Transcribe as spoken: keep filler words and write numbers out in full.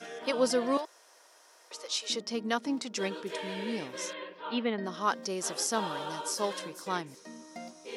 It was a rule that she should take nothing to drink between meals, even in the hot days of summer in that sultry climate.